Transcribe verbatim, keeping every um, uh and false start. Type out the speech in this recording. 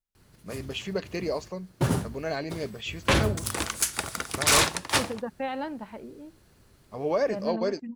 ما يبقاش فيه بكتيريا اصلا، فبناء عليه ما يبقاش فيه تلوث. فاهم قصدي؟ ده فعلا ده حقيقي. هو وارد، اه وارد.